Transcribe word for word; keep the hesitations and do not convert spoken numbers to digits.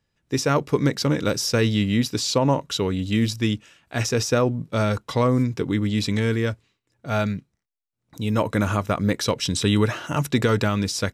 this output mix on it. Let's say you use the Sonox or you use the S S L uh, clone that we were using earlier. Um, you're not going to have that mix option. So you would have to go down this sec